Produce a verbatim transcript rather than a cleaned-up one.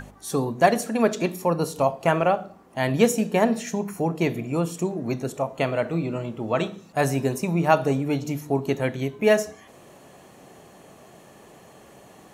So that is pretty much it for the stock camera. And yes, you can shoot four K videos too with the stock camera too. You don't need to worry. As you can see, we have the U H D four K thirty F P S.